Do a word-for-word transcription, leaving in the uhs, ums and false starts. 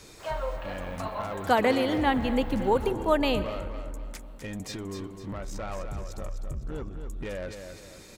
கடலில் நான் இன்னைக்கு போட்டிங் போனேன். Into my salad and stuff. Really? Yes.